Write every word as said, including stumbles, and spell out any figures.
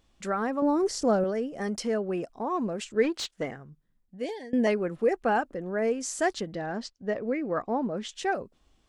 drive along slowly until we almost reached them. Then they would whip up and raise such a dust that we were almost choked.